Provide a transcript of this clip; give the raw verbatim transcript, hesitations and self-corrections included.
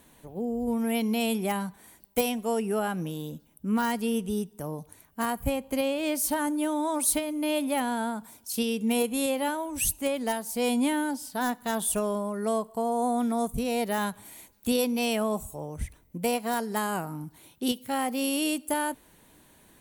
Uno en ella tengo yo a mi maridito. Hace tres años en ella, si me diera usted las señas, acaso lo conociera. Tiene ojos de galán y carita